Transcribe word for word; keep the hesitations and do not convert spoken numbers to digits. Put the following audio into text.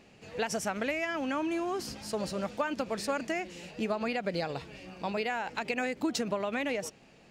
Plaza Asamblea, un ómnibus, somos unos cuantos por suerte y vamos a ir a pelearla. Vamos a ir a, a que nos escuchen por lo menos y así.